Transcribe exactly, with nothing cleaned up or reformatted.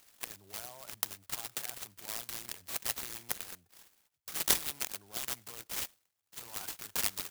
and well and doing podcasts and blogging and speaking and teaching and writing books for the last thirteen years.